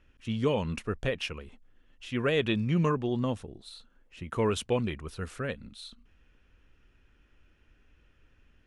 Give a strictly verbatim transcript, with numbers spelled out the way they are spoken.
She yawned perpetually. She read innumerable novels. She corresponded with her friends.